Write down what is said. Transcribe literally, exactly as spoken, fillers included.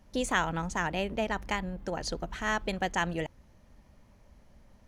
พี่สาวน้องสาวได้ได้รับการตรวจสุขภาพเป็นประจำอยู่แล้ว